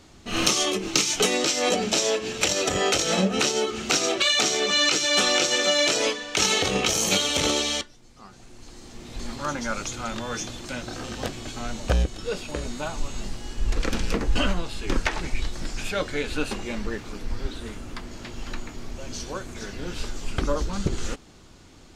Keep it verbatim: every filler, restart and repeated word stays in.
Running out of time. I already spent time on this one and that one. Let's see. Let me showcase this again briefly. Where's the thing to work? There it is. Start one.